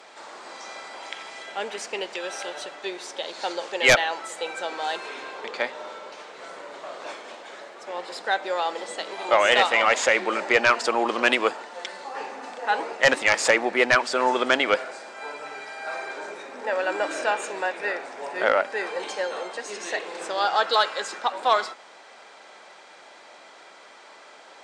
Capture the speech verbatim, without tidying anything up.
I'm just going to do a sort of booscape. I'm not going to yep. announce things on mine. Okay. So I'll just grab your arm in a second. Oh, anything I say will be announced on all of them anyway. Pardon? Anything I say will be announced on all of them anyway. No, well, I'm not starting my boot, boot, oh, right. boot until in just a second. So I, I'd like as far as